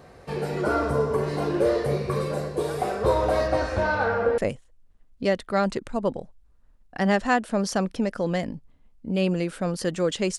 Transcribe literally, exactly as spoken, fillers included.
faith, yet grant it probable, and have had from some chemical men, namely from Sir George Hastings,